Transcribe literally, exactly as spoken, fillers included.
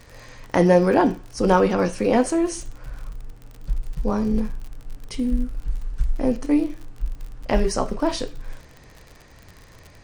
And then we're done. So now we have our three answers. One, two, and three. And we've solved the question.